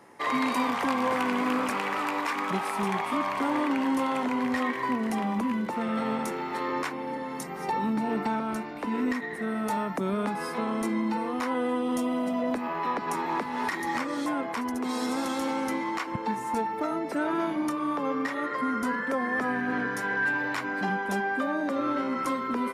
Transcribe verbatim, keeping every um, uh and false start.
Berdoa, bersujud dalam aku meminta, semoga kita bersama. Banyak doa, di sepanjang malam aku berdoa.